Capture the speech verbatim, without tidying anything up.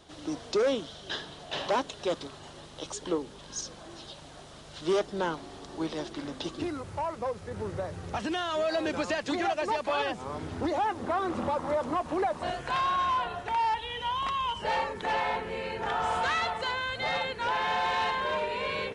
The day that kettle explodes, Vietnam will have been a picnic. Kill all those people there. We have, no guns. we have guns, but we have no bullets.